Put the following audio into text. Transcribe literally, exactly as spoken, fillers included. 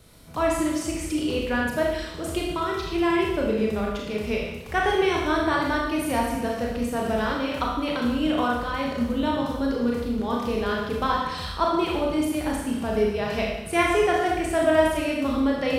और सिर्फ अड़सठ रन पर उसके पांच खिलाड़ी पवेलियन लौट चुके थे। कतर में अफगान तालिबान के सियासी दफ्तर के सरबराह ने अपने अमीर और कायद मुल्ला मोहम्मद उमर की मौत के ऐलान के बाद अपने ओहदे से इस्तीफा दे दिया है। सियासी दफ्तर के सरबराह सैयद मोहम्मद तैयब